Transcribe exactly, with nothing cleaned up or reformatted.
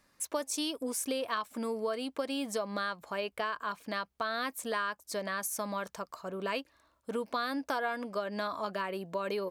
त्यसपछि उसले आफ्नो वरिपरि जम्मा भएका आफ्ना पाँच लाखजना समर्थकहरूलाई रूपान्तरण गर्न अगाडि बढ्यो।